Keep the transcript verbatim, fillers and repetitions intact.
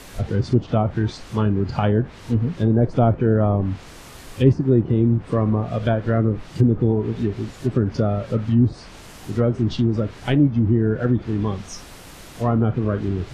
after I switched doctors, mine retired. Mm-hmm. And the next doctor um, basically came from a, a background of chemical, you know, different uh, abuse, drugs, and she was like, I need you here every three months, or I'm not going to write you with.